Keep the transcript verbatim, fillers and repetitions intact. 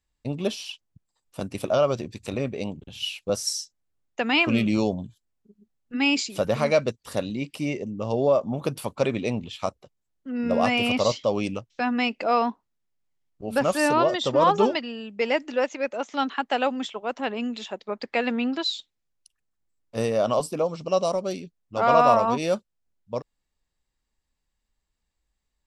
انجلش، فانت في الاغلب هتبقي بتتكلمي بانجلش بس طول تمام. اليوم. ماشي. فدي م- حاجه بتخليكي اللي هو ممكن تفكري بالانجلش حتى لو قعدتي فترات ماشي. طويله. فهمك اه. وفي بس نفس هو الوقت مش معظم برضو البلاد دلوقتي بقت اصلا حتى لو مش لغتها الانجليش هتبقى بتتكلم انجليش؟ آه، انا قصدي لو مش بلد عربيه، لو بلد اه. عربيه